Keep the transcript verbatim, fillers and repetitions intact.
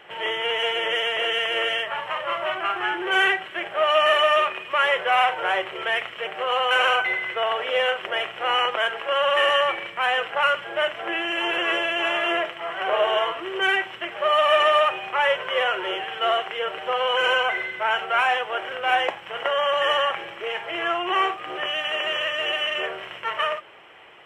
Mexico, my dark night Mexico, though years may come and go, I'll constantly. Oh, Mexico, I dearly love you so, and I would like to know if you love me.